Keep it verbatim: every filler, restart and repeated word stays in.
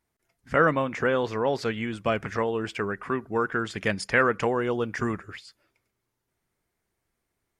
Pheromone trails are also used by patrollers to recruit workers against territorial intruders.